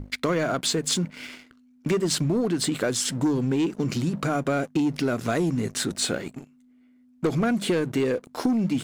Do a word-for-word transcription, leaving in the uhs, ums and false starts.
Steuer absetzen, wird es Mode, sich als Gourmet und Liebhaber edler Weine zu zeigen. Doch mancher, der kundig